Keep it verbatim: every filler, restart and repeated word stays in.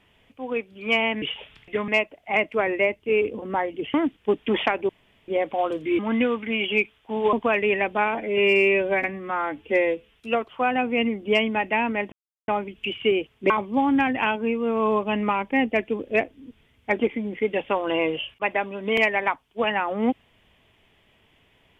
pourrait bien de mettre une toilette au mail de sang pour tout ça de bien pour le but. On est obligé pour aller là-bas et réellement que l'autre fois, là, vient une vieille madame, elle a envie de pisser. Mais avant d'arriver au rendement, elle a fini de son linge. Madame le maire, elle a la poêle en honte.